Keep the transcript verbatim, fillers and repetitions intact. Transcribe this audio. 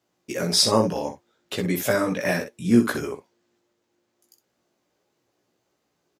The ensemble can be found at Youku.